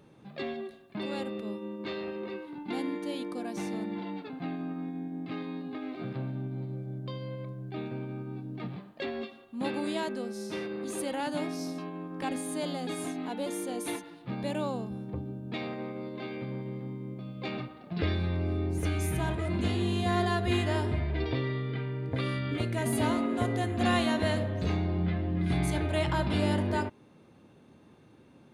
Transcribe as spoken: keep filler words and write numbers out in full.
cuerpo, mente y corazón. Mogullados y cerrados, cárceles a veces, pero si salgo un día a la vida, mi casa no tendrá llaves, siempre abierta.